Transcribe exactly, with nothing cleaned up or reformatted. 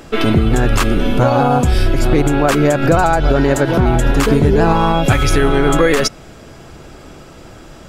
Can you not keep up? Explaining what you have got, don't ever dream to give it up. I can still remember yes.